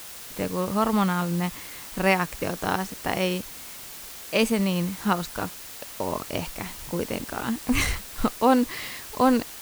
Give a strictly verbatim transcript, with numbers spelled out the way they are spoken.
joku hormonaalinen reaktio taas, että ei, ei se niin hauska ole ehkä kuitenkaan. on, on